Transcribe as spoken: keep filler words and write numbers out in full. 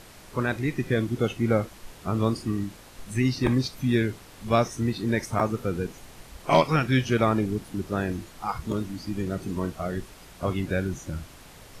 von Athletik her ein guter Spieler. Ansonsten sehe ich hier nicht viel, was mich in Ekstase versetzt. Außer natürlich Jelani Woods mit seinen acht, neun Receiving nach den neun Targets. Aber gegen Dallas, ja.